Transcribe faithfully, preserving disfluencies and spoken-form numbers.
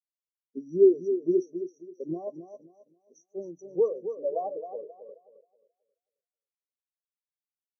The years, the not, strange words, the laboratory.